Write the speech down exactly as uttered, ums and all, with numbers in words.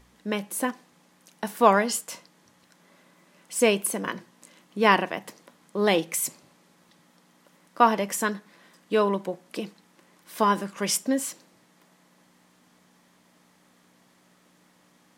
Metsä, a forest. Seitsemän, järvet, lakes. Kahdeksan, joulupukki, Father Christmas.